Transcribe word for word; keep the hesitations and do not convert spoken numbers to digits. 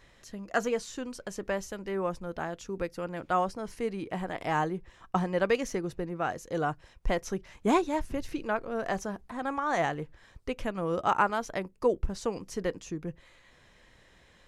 tænke. Altså, jeg synes, at Sebastian, det er jo også noget, der er True begge to har nævnt. Der er også noget fedt i, at han er ærlig, og han netop ikke er Cirkus Pennywise eller Patrick. Ja, ja, fedt, fint nok. Altså, han er meget ærlig. Det kan noget, og Anders er en god person til den type.